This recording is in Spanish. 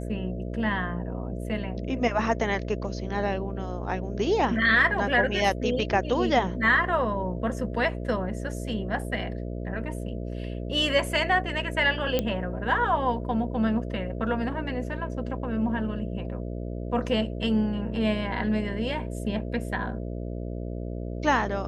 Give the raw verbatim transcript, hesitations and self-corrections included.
Sí, claro, Y excelente. me vas a tener que cocinar alguno, algún día, Claro, una claro que comida típica sí, tuya. claro, por supuesto, eso sí va a ser, claro que sí. Y de cena tiene que ser algo ligero, ¿verdad? ¿O cómo comen ustedes? Por lo menos en Venezuela nosotros comemos algo ligero, porque en, eh, al mediodía sí es pesado. Claro,